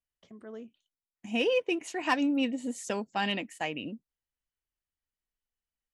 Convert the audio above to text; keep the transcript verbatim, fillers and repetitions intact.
Kimberly. Hey, thanks for having me. This is so fun and exciting.